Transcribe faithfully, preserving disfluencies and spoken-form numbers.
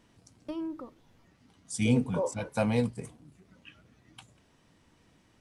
Cinco. Cinco, exactamente.